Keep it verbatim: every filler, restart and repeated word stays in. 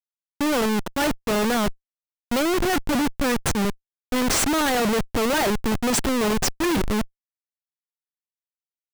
Feeling quite grown up, made her pretty curtsy, and smiled with delight at Mister Waite's greeting.